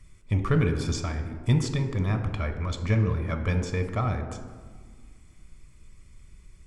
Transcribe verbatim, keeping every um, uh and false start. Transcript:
In primitive society, instinct and appetite must generally have been safe guides.